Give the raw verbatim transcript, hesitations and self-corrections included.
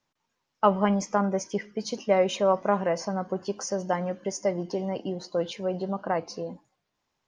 Афганистан достиг впечатляющего прогресса на пути к созданию представительной и устойчивой демократии.